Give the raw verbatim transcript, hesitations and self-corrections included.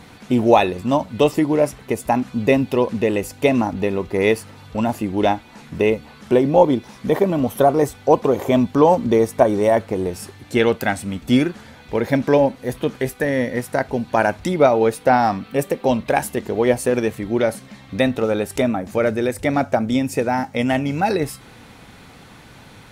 iguales, ¿no? Dos figuras que están dentro del esquema de lo que es una figura de Playmobil. Déjenme mostrarles otro ejemplo de esta idea que les quiero transmitir. Por ejemplo, esto, este, esta comparativa o esta, este contraste que voy a hacer de figuras dentro del esquema y fuera del esquema también se da en animales.